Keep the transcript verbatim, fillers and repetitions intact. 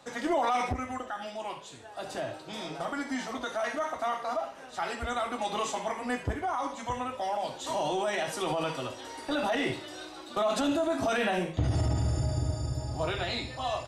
ଦେଖିବି ଅଲାରପୁରରେ ବି ଗୋଟେ କାମ ମୋର ଅଛି। ଆଚ୍ଛା ଭାବିଲି ଦି ଜଣ ଦେଖା ହେଇଯିବା କଥାବାର୍ତ୍ତା ହେବା ଶାଳୀ ପିଲାର ଆଉ ଟିକେ ମଧୁର ସମ୍ପର୍କ ନେଇ ଫେରିବା ଆଉ ଜୀବନରେ କଣ ଅଛି। ହଉ ଭାଇ ଆସିଲ ଭଲ କଲ। ହେଲେ ଭାଇ ରଜନ୍ତ ଏବେ ଘରେ ନାହିଁ। ଘରେ ନାହିଁ